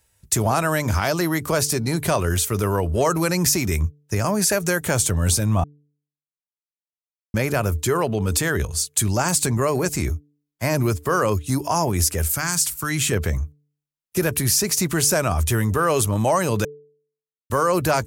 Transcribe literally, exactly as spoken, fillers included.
To honoring highly requested new colors for their award-winning seating, they always have their customers in mind. Made out of durable materials to last and grow with you. And with Burrow, you always get fast, free shipping. Get up to sixty percent off during Burrow's Memorial Day. Burrow dot